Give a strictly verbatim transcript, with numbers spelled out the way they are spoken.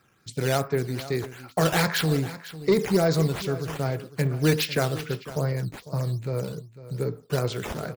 that are out there these days are actually A P Is on the server side and rich JavaScript clients on the, the browser side.